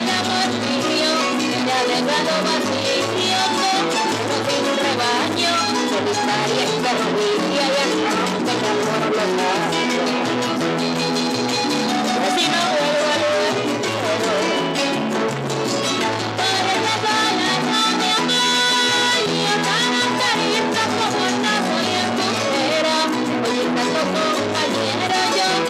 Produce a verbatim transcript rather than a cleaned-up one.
Compañero, yo